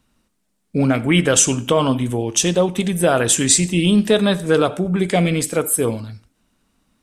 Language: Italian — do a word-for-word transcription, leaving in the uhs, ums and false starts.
Una guida sul tono di voce da utilizzare sui siti internet della pubblica amministrazione.